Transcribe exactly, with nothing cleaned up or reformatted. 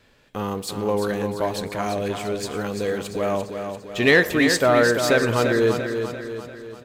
Um, some lower end, Boston College was around there as well. Generic three star, seven hundred.